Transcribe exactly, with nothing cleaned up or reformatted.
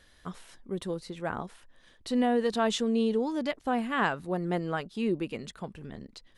"Enough," retorted Ralph, "to know that I shall need all the depth I have when men like you begin to compliment.